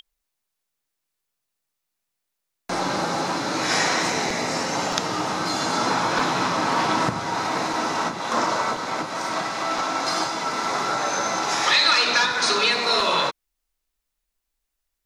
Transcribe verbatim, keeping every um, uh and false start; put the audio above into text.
Bueno, ahí están subiendo